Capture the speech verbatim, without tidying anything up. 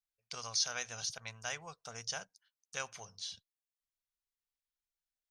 Director del Servei d'Abastament d'Aigua actualitzat: deu punts.